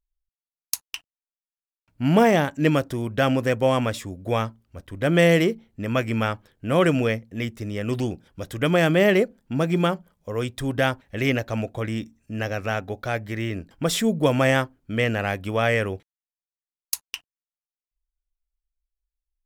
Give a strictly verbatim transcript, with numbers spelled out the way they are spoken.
Maya nĩ matunda mũthemba wa macungwa. Matunda merĩ nĩ magima, no rĩmwe nĩ itinie nuthu. Matunda maya merĩ magima, oro itunda rĩna kamũkori na gathangũ ka green. Macungwa maya mena rangi wa yellow.